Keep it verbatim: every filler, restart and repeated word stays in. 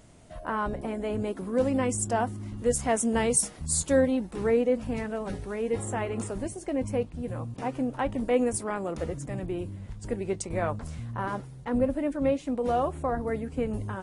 Um, and they make really nice stuff. This has nice sturdy braided handle and braided siding, so this is going to take, you know, I can I can bang this around a little bit. It's going to be it's going to be good to go. Um, I'm going to put information below for where you can uh,